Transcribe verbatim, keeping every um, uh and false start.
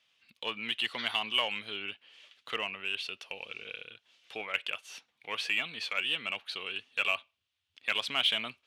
Och mycket kommer handla om hur coronaviruset har påverkat vår scen i Sverige, men också i hela, hela Smash-scenen.